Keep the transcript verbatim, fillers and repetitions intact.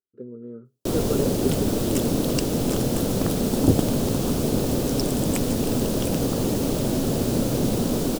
tengo ni idea.